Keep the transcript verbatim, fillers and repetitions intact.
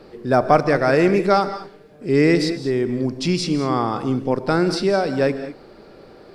La parte académica es de muchísima importancia y hay